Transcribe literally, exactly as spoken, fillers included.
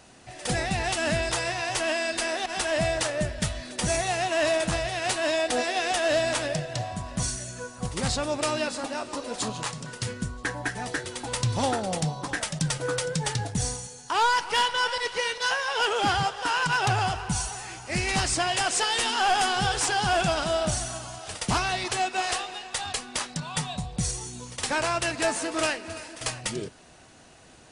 Ja sam upravo, ja sam ja to čužu. A kana vikina yasa yasa yasa haydi be Karamet gelsin burayı.